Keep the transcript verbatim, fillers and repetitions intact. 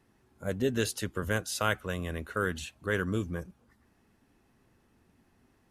I did this to prevent cycling and encourage greater movement.